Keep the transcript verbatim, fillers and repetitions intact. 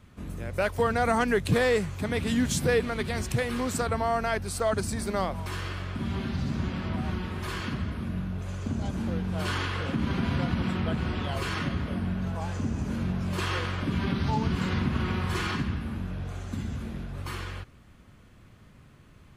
Yeah, back for another one hundred K. Can make a huge statement against Kane Mousah tomorrow night to start the season off.